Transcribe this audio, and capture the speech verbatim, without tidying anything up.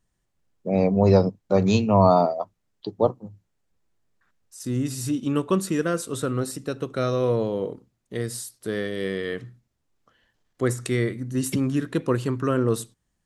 eh, muy da- dañino a tu cuerpo. Sí, sí, sí. ¿Y no consideras, o sea, no sé si te ha tocado, este, pues que distinguir que, por ejemplo, en los